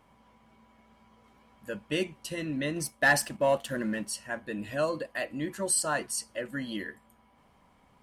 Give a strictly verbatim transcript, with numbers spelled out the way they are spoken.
The Big Ten men's basketball tournaments have been held at neutral sites every year.